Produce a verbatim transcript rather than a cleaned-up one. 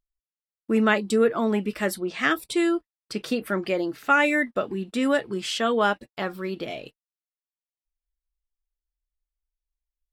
We might do it only because we have to, to keep from getting fired, but we do it, we show up every day.